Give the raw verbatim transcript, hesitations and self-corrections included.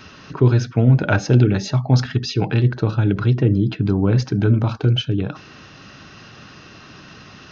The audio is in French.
Correspondent à celles de la circonscription électorale britannique de West Dunbartonshire.